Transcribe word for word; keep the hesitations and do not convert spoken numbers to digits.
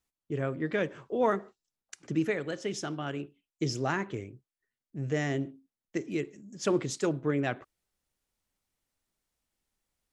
you know, you're good. Or to be fair, let's say somebody is lacking, then the, you, someone could still bring that